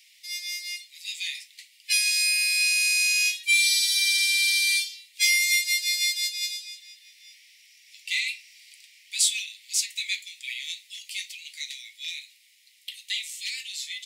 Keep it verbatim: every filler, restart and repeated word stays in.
Pessoal, você que está me acompanhando ou que entrou no canal agora, eu tenho vários vídeos